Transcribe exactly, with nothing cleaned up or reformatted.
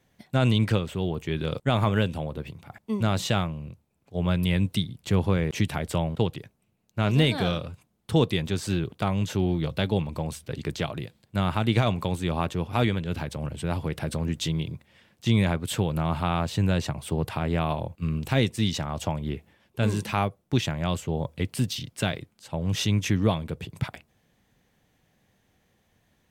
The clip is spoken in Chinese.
那宁可说我觉得让他们认同我的品牌、嗯、那像我们年底就会去台中拓点，那那个拓点就是当初有带过我们公司的一个教练，那他离开我们公司以后，他就他原本就是台中人，所以他回台中去经营，经营的还不错。然后他现在想说他要嗯，他也自己想要创业，但是他不想要说哎、欸、自己再重新去 run 一个品牌。